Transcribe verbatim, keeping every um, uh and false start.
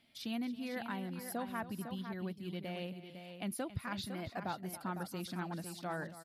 Shannon here. I am so happy to be here with you today and so passionate about this conversation I want to start.